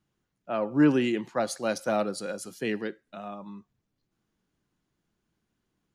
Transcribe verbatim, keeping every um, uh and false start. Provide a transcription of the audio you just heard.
Uh, really impressed last out as a, as a favorite. Um,